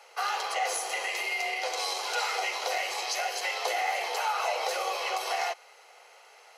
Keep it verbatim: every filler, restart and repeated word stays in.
Destiny, loving face, judgment day, I do your best.